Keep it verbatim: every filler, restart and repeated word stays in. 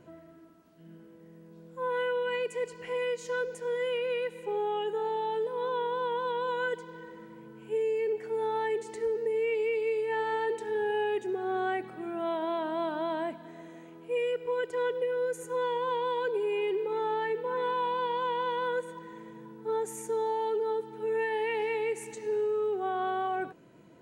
I waited patiently for the Lord. He inclined to me and heard my cry. He put a new song in my mouth, a song of praise to our God.